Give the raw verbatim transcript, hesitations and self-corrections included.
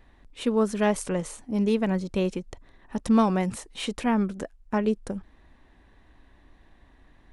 She was restless and even agitated. At moments she trembled a little.